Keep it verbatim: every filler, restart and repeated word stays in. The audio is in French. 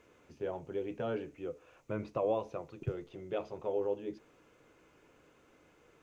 C'est un peu l'héritage, et puis euh, même Star Wars, c'est un truc euh, qui me berce encore aujourd'hui.